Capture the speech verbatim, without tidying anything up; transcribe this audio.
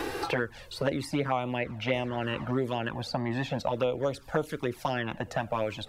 so that you see how I might jam on it, groove on it with some musicians, although it works perfectly fine at the tempo I was just